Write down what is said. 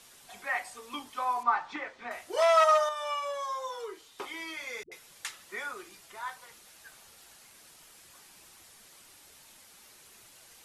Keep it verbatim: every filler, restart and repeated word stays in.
Back, salute to all my jetpacks. Woo! Shit! Dude, he got that.